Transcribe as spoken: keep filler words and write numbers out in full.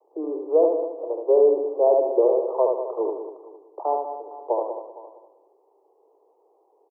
She was dressed in a very shabby dark cotton coat, patched and spotted.